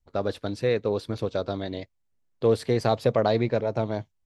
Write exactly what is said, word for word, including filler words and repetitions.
था बचपन से, तो उसमें सोचा था मैंने, तो उसके हिसाब से पढ़ाई भी कर रहा था मैं।